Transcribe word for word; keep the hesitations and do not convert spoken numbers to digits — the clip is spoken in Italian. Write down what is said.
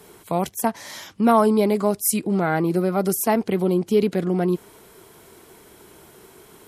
forza, ma ho i miei negozi umani dove vado sempre volentieri per l'umanità.